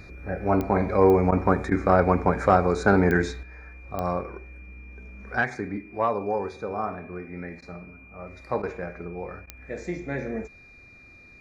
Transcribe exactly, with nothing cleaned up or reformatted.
at one point oh and one point two five, one point five oh centimeters. Uh, actually, be, while the war was still on, I believe you made some. Uh, it was published after the war. Yeah, these measurements